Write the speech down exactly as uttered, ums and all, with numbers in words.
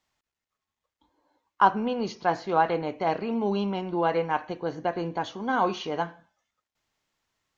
Administrazioaren eta herri mugimenduaren arteko ezberdintasuna horixe da.